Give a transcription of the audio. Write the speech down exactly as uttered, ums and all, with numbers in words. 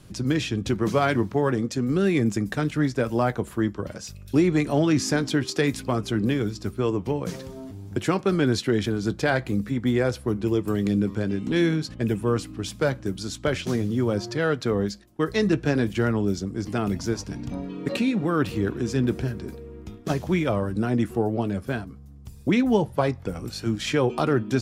its mission to provide reporting to millions in countries that lack a free press, leaving only censored state-sponsored news to fill the void. The Trump administration is attacking P B S for delivering independent news and diverse perspectives, especially in U S territories where independent journalism is non-existent. The key word here is independent, like we are at ninety-four point one F M. We will fight those who show utter dis-